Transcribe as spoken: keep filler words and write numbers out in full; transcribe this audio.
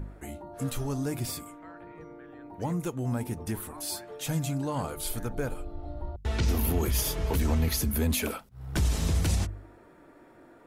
into a legacy, one that will make a difference, changing lives for the better. The voice of your next adventure.